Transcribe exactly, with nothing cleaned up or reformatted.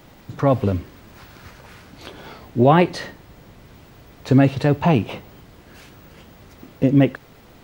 problem. White to make it opaque. It makes